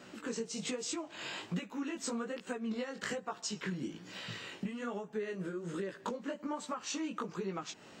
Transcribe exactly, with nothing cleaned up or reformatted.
que cette situation découlait de son modèle familial très particulier. L'Union européenne veut ouvrir complètement ce marché, y compris les marchés